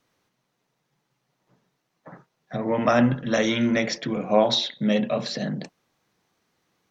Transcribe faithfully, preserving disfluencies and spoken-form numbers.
A woman lying next to a horse made of sand.